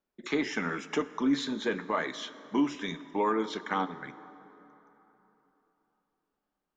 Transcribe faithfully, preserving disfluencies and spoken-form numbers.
Vacationers took Gleason's advice, boosting Florida's economy.